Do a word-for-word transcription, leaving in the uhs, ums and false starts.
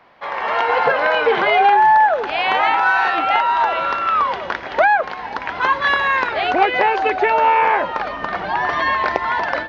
Cortez the Killer!